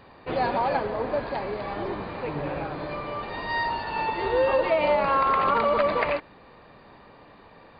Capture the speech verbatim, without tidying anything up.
就可能老得滯啊，唔識啊。好嘢啊！